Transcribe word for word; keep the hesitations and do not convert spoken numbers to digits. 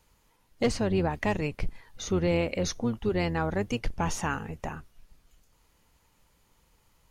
Ez hori bakarrik, zure eskulturen aurretik pasa eta.